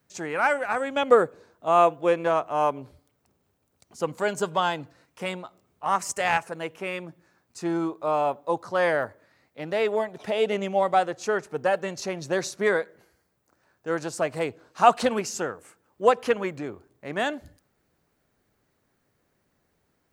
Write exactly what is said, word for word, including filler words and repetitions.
And I, I remember uh, when uh, um, some friends of mine came off staff and they came to uh, Eau Claire, and they weren't paid anymore by the church, but that didn't change their spirit. They were just like, hey, how can we serve? What can we do? Amen?